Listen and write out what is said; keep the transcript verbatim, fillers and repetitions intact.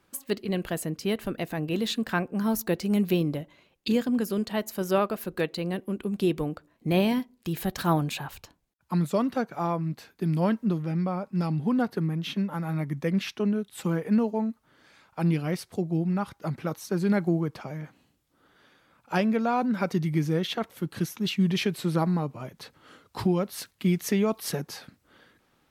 wird Ihnen präsentiert vom Evangelischen Krankenhaus Göttingen-Wehnde, Ihrem Gesundheitsversorger für Göttingen und Umgebung. Nähe, die Vertrauen schafft. Am Sonntagabend, dem neunten November, nahmen hunderte Menschen an einer Gedenkstunde zur Erinnerung an die Reichspogromnacht am Platz der Synagoge teil. Eingeladen hatte die Gesellschaft für christlich-jüdische Zusammenarbeit, kurz G C J Z.